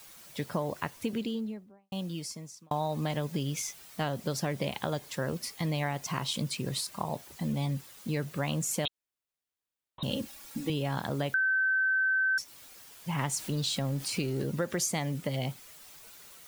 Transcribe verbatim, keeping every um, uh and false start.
electrical activity in your brain using small metal discs. Uh, those are the electrodes, and they are attached into your scalp. And then your brain cells, the uh, electrodes has been shown to represent the